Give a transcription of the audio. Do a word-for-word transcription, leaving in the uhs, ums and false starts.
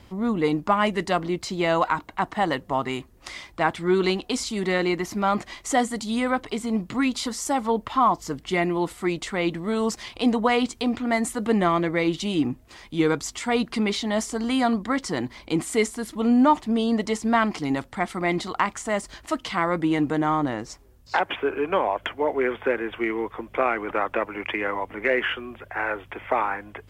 ruling by the W T O app appellate body. That ruling, issued earlier this month, says that Europe is in breach of several parts of general free trade rules in the way it implements the banana regime. Europe's Trade Commissioner Sir Leon Britton insists this will not mean the dismantling of preferential access for Caribbean bananas. Absolutely not. What we have said is we will comply with our W T O obligations as defined